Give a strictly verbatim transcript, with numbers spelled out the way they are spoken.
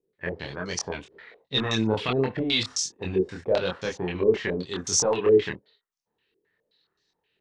Okay, that makes sense. And then the final piece, and this has got to affect the emotion, is the celebration.